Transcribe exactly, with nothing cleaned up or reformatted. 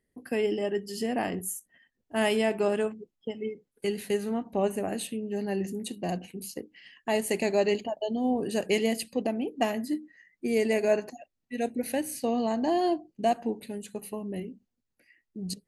época ele era de Gerais. Aí agora eu vi que ele, ele fez uma pós, eu acho, em jornalismo de dados, não sei. Aí eu sei que agora ele tá dando. já- ele é tipo da minha idade e ele agora tá- virou professor lá na, da PUC, onde que eu formei.